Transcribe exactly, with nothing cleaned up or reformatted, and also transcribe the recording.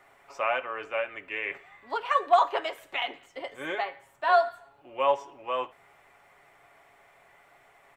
Side, or is that in the game? Look how welcome is spent. spent. Spelt. Well, well.